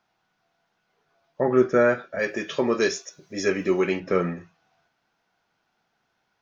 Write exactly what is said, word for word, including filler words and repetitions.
Angleterre a été trop modeste vis-à-vis de Wellington.